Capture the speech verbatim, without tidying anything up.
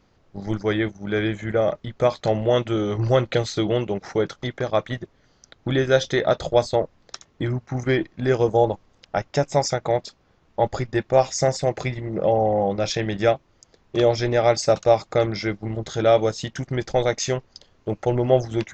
Vous le voyez, vous l'avez vu là, ils partent en moins de, moins de quinze secondes, donc faut être hyper rapide. Vous les achetez à trois cents et vous pouvez les revendre à quatre cent cinquante en prix de départ, cinq cents prix en achat immédiat. Et en général, ça part comme je vais vous le montrer là. Voici toutes mes transactions. Donc pour le moment, vous occupez